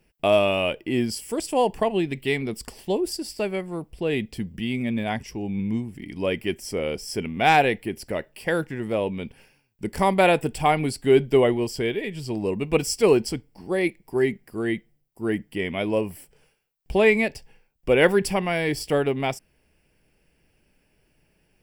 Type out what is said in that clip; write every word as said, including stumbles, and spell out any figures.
uh, is, first of all, probably the game that's closest I've ever played to being in an actual movie. Like, it's uh, cinematic, it's got character development. The combat at the time was good, though I will say it ages a little bit, but it's still, it's a great, great, great, great game. I love playing it, but every time I start a Mass